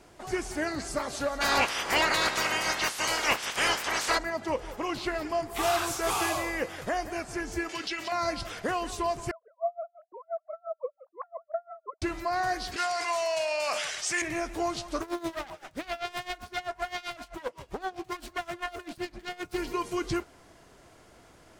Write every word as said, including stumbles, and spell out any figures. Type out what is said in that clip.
Sensacional! É cruzamento pro Germancano definir. É decisivo demais. Eu sou demais, Cano! Se reconstrua. Um dos maiores gigantes do futebol.